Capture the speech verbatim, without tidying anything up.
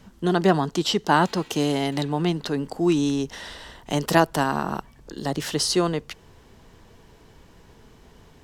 Non abbiamo anticipato che nel momento in cui è entrata la riflessione